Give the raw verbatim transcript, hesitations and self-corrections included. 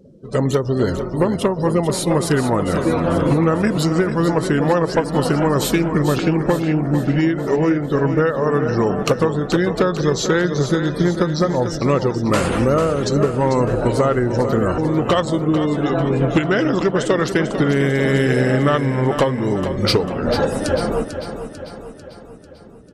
Estamos a fazer. Vamos só fazer uma, uma cerimónia. Não há amigos a dizer fazer uma cerimónia, faço uma cerimónia simples, mas que não podem impedir ou interromper a hora do jogo. catorze e trinta, dezasseis, dezessete e trinta, dezenove. Não é jogo de meio. Mas eles vão repousar e vão treinar. No caso do, do, do primeiro, as repertórias têm que treinar no local do jogo.